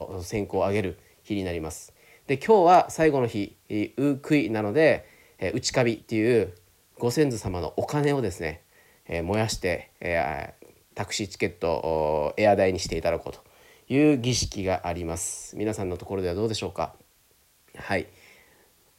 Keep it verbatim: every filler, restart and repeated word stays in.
線香をあげる日になります。で今日は最後の日、うくいなので、うちかびっていうご先祖様のお金をですね、えー、燃やして、えー、タクシーチケットエア代にしていただこうという儀式があります。皆さんのところではどうでしょうか。はい、